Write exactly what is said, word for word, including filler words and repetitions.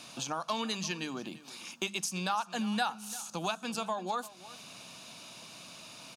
in our own ingenuity. It, it's not enough. The weapons of our warfare